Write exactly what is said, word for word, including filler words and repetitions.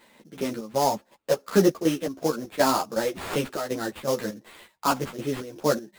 began to evolve. A critically important job, right? Safeguarding our children, obviously hugely important.